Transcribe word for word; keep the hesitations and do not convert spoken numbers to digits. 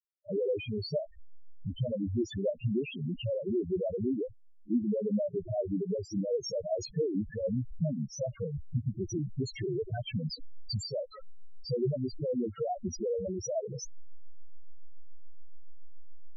a relation with self. You cannot exist without condition. You cannot live without a ego. Even though the mind is highly developed in itself as free from pain, suffering, difficulty, history, attachments to self. So we understand the crap is going on inside of us.